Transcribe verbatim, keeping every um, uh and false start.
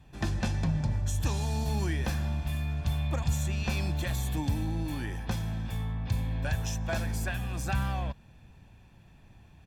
Stůj, prosím tě, stůj, ten šperk jsem vzal.